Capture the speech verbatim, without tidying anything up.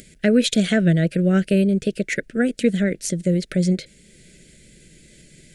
I wish to heaven I could walk in and take a trip right through the hearts of those present.